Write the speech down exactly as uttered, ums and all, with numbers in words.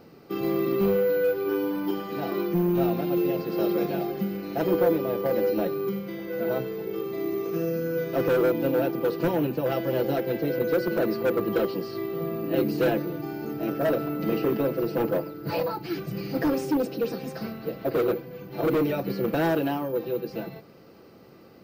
Now, now I'm at my fiance's house right now. Have him call me at my apartment tonight. Uh-huh. Okay, well, then we'll have to postpone until Halpern has documentation to justify these corporate deductions. Exactly. And Carla, make sure you bill him for this phone call. Very well, Pat. We'll go as soon as Peter's off his call. Yeah. Okay, look. I'll be in the office in about an hour. We'll deal with this then.